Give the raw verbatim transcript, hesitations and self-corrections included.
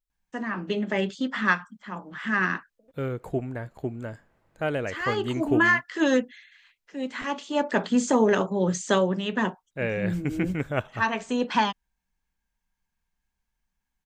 สนามบินไปที่พักแถวหาดเออคุ้มนะคุ้มนะถ้าหลายๆคนยิ่งคุ้มมากคือคือถ้าเทียบกับที่โซลแล้วโหโซลนี้แบบเออค่าแท็กซี่แพง